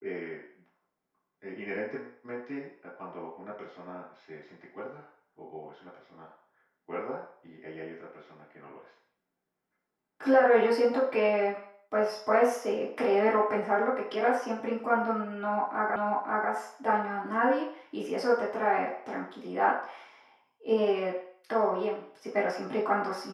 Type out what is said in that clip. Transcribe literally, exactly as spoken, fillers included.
eh, eh, inherentemente a cuando una persona se siente cuerda o, o es una persona cuerda y ahí hay otra persona que no lo es. Claro, yo siento que pues puedes eh, creer o pensar lo que quieras siempre y cuando no hagas daño a nadie y si eso te trae tranquilidad, eh, todo bien, sí, pero siempre y cuando sí